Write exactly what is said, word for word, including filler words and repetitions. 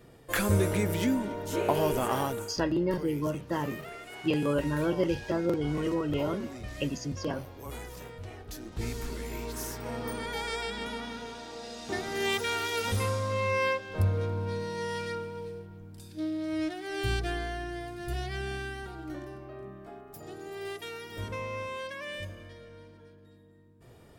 Salinas de Gortari y el gobernador del estado de Nuevo León, el licenciado.